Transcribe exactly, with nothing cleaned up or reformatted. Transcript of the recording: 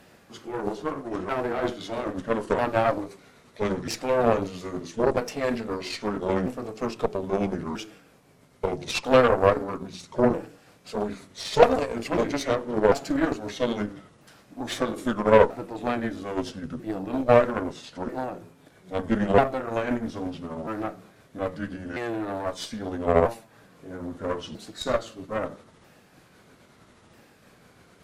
The square, well, it's not really how the eye's designed. We kind of found out with playing with these sclera lenses that it's more of a tangent or a straight line for the first couple of millimeters of the sclera, right where it meets the cornea. So we suddenly, it's really just happened in the last two years, we're suddenly, we're starting to figure out that those landing zones need to be a little wider in a straight line. I'm getting a lot better landing zones now. We're not, not digging in and not stealing off, and we've had some success with that.